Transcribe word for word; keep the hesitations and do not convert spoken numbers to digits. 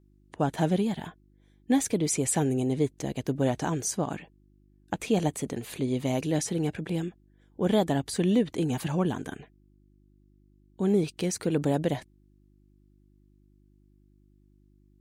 på att haverera? När ska du se sanningen i vitögat och börja ta ansvar? Att hela tiden fly iväg löser inga problem och räddar absolut inga förhållanden. Och Nike skulle börja berätta